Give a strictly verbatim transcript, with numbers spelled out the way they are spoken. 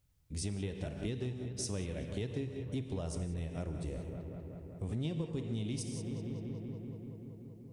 К земле торпеды, свои ракеты и плазменные орудия. В небо поднялись